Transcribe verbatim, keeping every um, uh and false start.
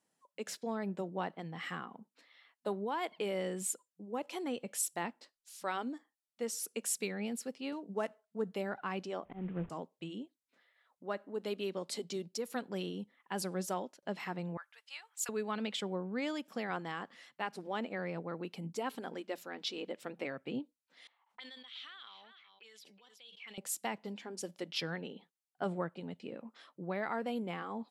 exploring the what and the how. The what is, what can they expect from this experience with you? What would their ideal end result be? What would they be able to do differently as a result of having worked with you? So we want to make sure we're really clear on that. That's one area where we can definitely differentiate it from therapy. And then the how is what they can expect in terms of the journey of working with you. Where are they now?